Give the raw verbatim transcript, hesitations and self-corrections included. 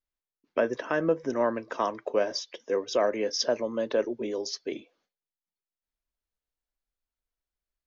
By the time of the Norman Conquest there was already a settlement at Wheelsby.